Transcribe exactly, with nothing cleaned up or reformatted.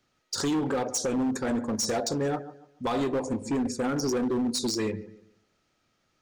Trio gab zwar nun keine Konzerte mehr, war jedoch in vielen Fernsehsendungen zu sehen.